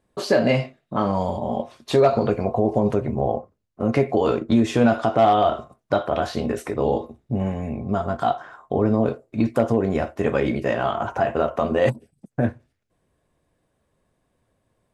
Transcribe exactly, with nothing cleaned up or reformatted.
そしたらね、あの、中学校の時も高校の時も、うん結構優秀な方だったらしいんですけど、うん、まあなんか、俺の言った通りにやってればいいみたいなタイプだったんで、